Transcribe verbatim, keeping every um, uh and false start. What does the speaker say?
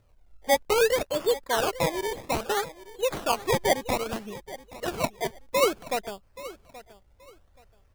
ପ୍ରତ୍ୟେକ ଏହି କଳକାଳିର ସ୍ୱାଦ ମୁଁ ସହ୍ୟ କରିପାରେ ନାହିଁ। ଏହା ଅତି ଉତ୍କଟ।